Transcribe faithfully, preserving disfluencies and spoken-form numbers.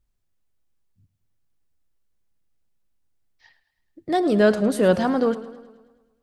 那你的同学他们都